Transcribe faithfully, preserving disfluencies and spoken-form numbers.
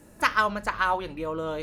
จะเอามันจะเอาอย่างเดียวเลย